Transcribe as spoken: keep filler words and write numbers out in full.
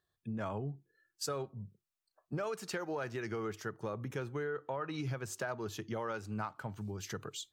No. So, no, it's a terrible idea to go to a strip club because we already have established that Yara is not comfortable with strippers.